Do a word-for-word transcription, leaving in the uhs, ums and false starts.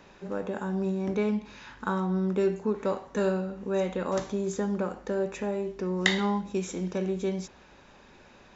about the army and then um the good doctor where the autism doctor try to know his intelligence